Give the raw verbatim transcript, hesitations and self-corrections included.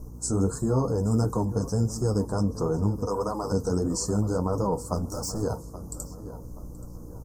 Surgió en una competencia de canto en un programa de televisión llamado Fantasía.